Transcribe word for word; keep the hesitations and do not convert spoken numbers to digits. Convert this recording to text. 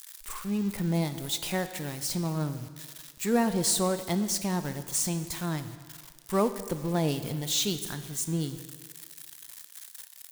supreme command which characterized him alone, drew out his sword and the scabbard at the same time, broke the blade in the sheath on his knee,